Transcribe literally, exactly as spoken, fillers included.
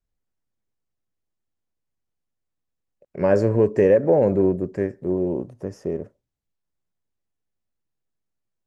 Mas o roteiro é bom do, do, te- do, do terceiro.